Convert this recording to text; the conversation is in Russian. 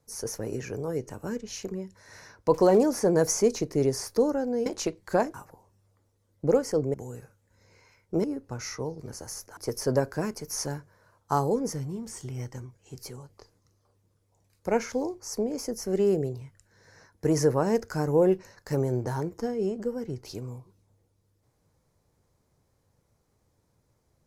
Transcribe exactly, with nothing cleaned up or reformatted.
со своей женой и товарищами, поклонился на все четыре стороны, мячик Каву бросил бою. И пошел на заставу. Катится да катится, а он за ним следом идет. Прошло с месяц времени. Призывает король коменданта и говорит ему: